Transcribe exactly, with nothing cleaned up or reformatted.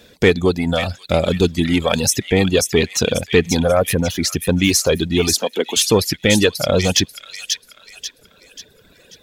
pet godina dodjeljivanja stipendija, pet, pet generacija naših stipendista i dodijelili smo preko sto stipendija. Znači,